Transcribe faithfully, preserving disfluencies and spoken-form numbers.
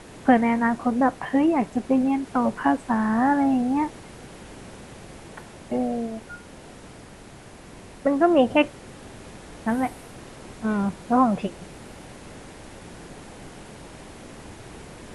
เผื่อในอนาคตแบบเฮ้ยอยากจะไปเรียนต่อภาษาอะไรอย่างเงี้ยเออมันก็มีแค่นั้นแหละอืมแล้วของทิง